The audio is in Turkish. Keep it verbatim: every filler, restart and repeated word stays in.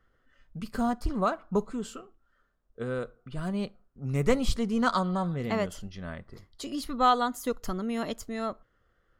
Bir katil var, bakıyorsun e, yani neden işlediğine anlam veremiyorsun evet. cinayeti. Çünkü hiçbir bağlantısı yok, tanımıyor, etmiyor.